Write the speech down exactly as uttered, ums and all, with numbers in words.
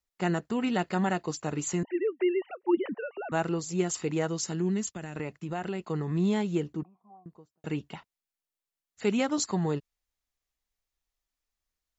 Canatur y la Cámara Costarricense de Hoteles apoyan trasladar los días feriados a lunes para reactivar la economía y el turismo en Costa Rica. Feriados como el